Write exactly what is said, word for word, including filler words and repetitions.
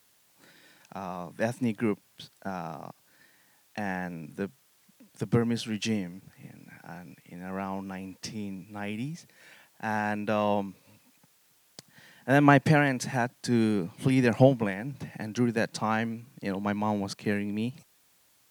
uh, ethnic groups uh, and the the Burmese regime in and in around nineteen nineties, and um, and then my parents had to flee their homeland, and during that time, you know, my mom was carrying me.